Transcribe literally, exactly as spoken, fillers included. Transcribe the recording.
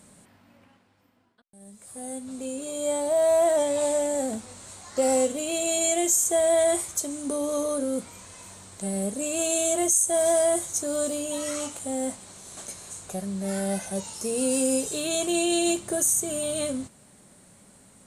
Akan dia dari rasa cemburu, dari rasa curiga, karena hati ini ku simpan.